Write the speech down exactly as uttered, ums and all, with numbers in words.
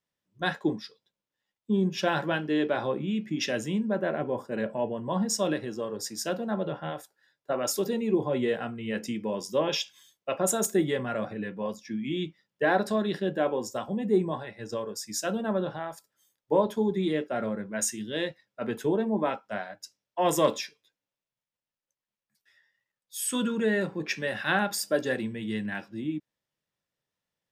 محکوم شد. این شهروند بهایی پیش از این و در اواخر آبان ماه سال هزار و سیصد و نود و هفت توسط نیروهای امنیتی بازداشت و پس از طی مراحل بازجویی در تاریخ دوازدهم دی ماه هزار و سیصد و نود و هفت با تودیع قرار وثیقه و به طور موقت آزاد شد. صدور حکم حبس و جریمه نقدی